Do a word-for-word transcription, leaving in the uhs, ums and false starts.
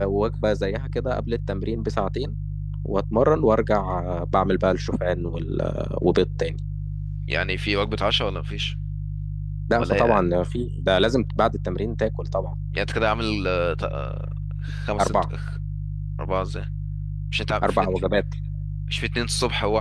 وجبة زيها كده قبل التمرين بساعتين، واتمرن وارجع بعمل بقى الشوفان وال... وبيض تاني. يعني في وجبة عشاء ولا مفيش؟ لا ولا هي فطبعا في ده لازم بعد التمرين تاكل طبعا. يعني انت كده عامل آه، ت- آه، خمس ست اربع أربعة ازاي؟ مش انت عامل- مش اربع في وجبات. مش في اتنين الصبح